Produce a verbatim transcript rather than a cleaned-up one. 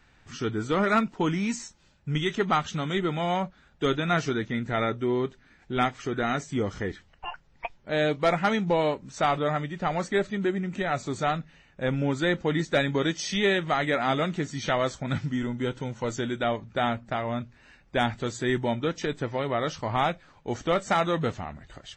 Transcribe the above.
شده. ظاهراً پلیس میگه که بخشنامه‌ای به ما داده نشده که این تردد لغو شده است یا خیر. برای همین با سردار حمیدی تماس گرفتیم ببینیم که اساساً موضع پلیس در این باره چیه و اگر الان کسی شب از خونه بیرون بیاد تو اون فاصله ده تقریباً ده تا سه بامداد چه اتفاقی براش خواهد افتاد. سردار بفرمایید. خواهش